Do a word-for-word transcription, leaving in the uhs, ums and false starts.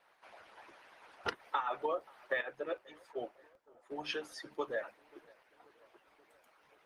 Água, pedra e fogo, fuja se puder.